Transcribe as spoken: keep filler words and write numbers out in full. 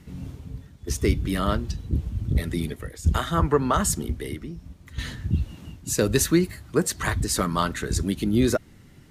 the state beyond, and the universe. Aham Brahmasmi, baby. So this week, let's practice our mantras, and we can use